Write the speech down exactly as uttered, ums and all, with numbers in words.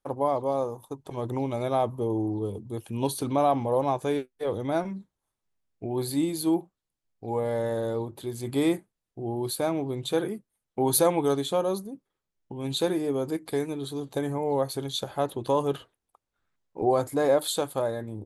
أربعة بقى خطة مجنونة نلعب و- ب- في النص الملعب مروان عطية وإمام وزيزو و... وتريزيجيه ووسام وبن شرقي، ووسام وجراديشار قصدي، وبن شرقي يبقى دكة، هنا الشوط التاني هو وحسين الشحات وطاهر، وهتلاقي قفشة فيعني